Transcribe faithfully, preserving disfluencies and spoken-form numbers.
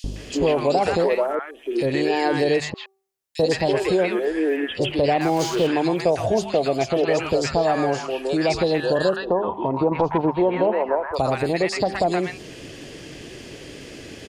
su coraje, tenía derecho a esa elección. Esperamos que el momento justo que nosotros pensábamos que iba a ser el correcto, con tiempo suficiente, para tener exactamente